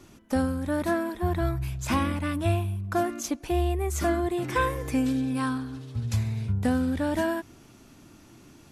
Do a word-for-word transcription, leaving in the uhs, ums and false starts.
또로로로롱 사랑의 꽃이 피는 소리가 들려. 또로로